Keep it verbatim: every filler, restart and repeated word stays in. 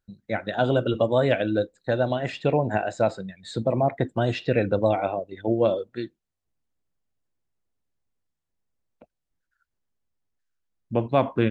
يعني اغلب البضائع اللي كذا ما يشترونها اساسا، يعني السوبر ماركت ما يشتري البضاعه هذه هو ب... بالضبط.